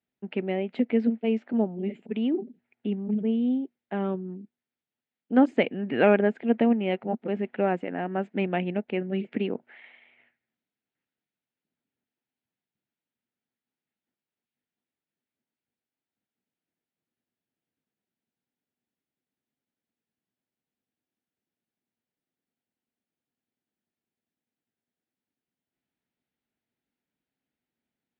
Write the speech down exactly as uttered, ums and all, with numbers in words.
aunque me ha dicho que es un país como muy frío y muy, am, no sé, la verdad es que no tengo ni idea cómo puede ser Croacia, nada más me imagino que es muy frío.